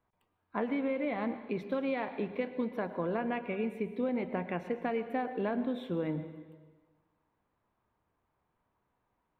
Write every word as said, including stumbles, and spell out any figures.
Aldi berean, historia-ikerkuntzako lanak egin zituen eta kazetaritza landu zuen.